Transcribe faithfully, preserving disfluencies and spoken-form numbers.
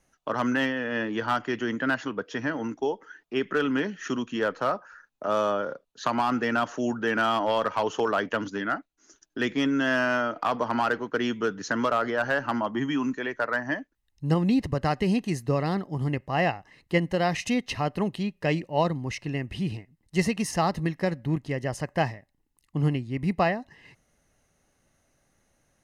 और हमने यहाँ के जो इंटरनेशनल बच्चे हैं उनको अप्रैल में शुरू किया था आ, सामान देना, फूड देना और हाउस होल्ड आइटम्स देना। लेकिन अब हमारे को करीब दिसंबर आ गया है, हम अभी भी उनके लिए कर रहे हैं। नवनीत बताते हैं कि इस दौरान उन्होंने पाया कि अंतर्राष्ट्रीय छात्रों की कई और मुश्किलें भी हैं जिसे कि साथ मिलकर दूर किया जा सकता है। उन्होंने ये भी पाया